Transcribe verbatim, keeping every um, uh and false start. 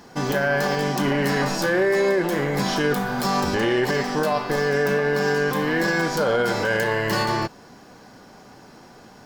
Yankee sailing ship, Davy Crockett is her name.